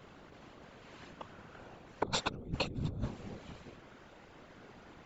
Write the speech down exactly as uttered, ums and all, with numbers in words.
постройки в